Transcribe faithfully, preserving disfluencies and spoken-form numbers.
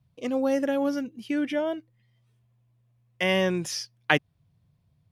in a way that I wasn't huge on. And I